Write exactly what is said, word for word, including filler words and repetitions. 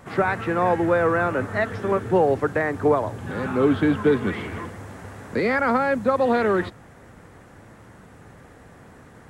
Traction all the way around. An excellent pull for Dan Coelho. And knows his business. The Anaheim doubleheader.